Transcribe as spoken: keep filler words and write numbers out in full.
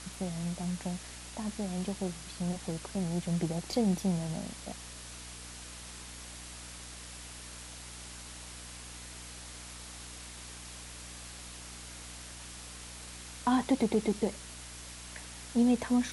自然当中，大自然就会无形的回馈你一种比较镇静的能量。啊，对对对对对，因为他们说